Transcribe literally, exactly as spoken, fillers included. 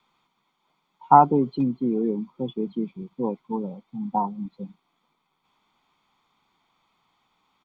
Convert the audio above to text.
他对竞技游泳科学技术做出了重大贡献。